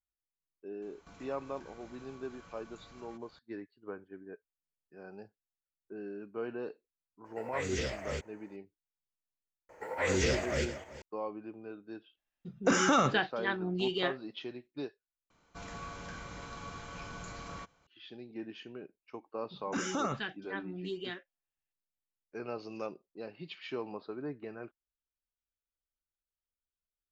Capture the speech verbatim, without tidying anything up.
e, bir yandan hobinin de bir faydasının olması gerekir bence bile. Yani e, böyle roman dışında ne bileyim doğa bilimleridir vesairedir, bu tarz içerikli kişinin gelişimi çok daha sağlıklı ilerleyecektir. En azından yani hiçbir şey olmasa bile genel